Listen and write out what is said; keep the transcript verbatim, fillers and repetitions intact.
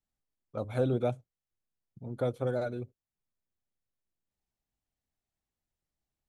طب حلو ده، ممكن اتفرج عليه.